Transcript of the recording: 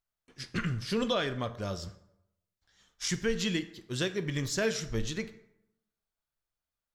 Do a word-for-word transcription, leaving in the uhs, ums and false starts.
şunu da ayırmak lazım. Şüphecilik, özellikle bilimsel şüphecilik